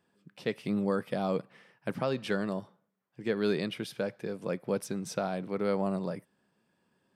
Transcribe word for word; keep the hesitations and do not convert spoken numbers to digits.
kicking workout, I'd probably journal. I'd get really introspective, like what's inside? What do I want to like